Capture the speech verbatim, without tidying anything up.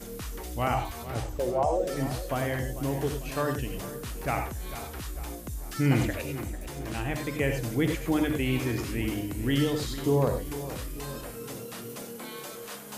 Wow. The wallet inspired mobile charging dock. Hmm. Okay. And I have to guess which one of these is the real story.